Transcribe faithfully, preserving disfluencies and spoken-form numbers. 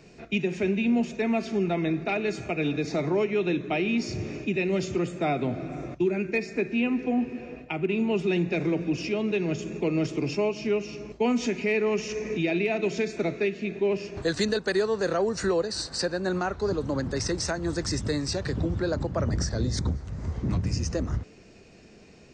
y defendimos temas fundamentales para el desarrollo del país y de nuestro Estado. Durante este tiempo, abrimos la interlocución de nuestro, con nuestros socios, consejeros y aliados estratégicos. El fin del periodo de Raúl Flores se da en el marco de los noventa y seis años de existencia que cumple la Coparmex Jalisco. Notisistema.